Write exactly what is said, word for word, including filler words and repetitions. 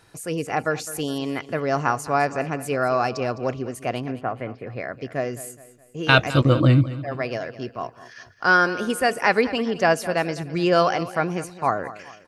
he's ever seen The Real Housewives and had zero idea of what he was getting himself into here, because he, absolutely, they're regular people. Um, he says everything he does for them is real and from his heart.